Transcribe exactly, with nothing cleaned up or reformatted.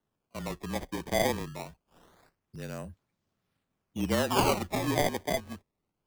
I'm like, det måste jag ta den bara. You know? You don't know the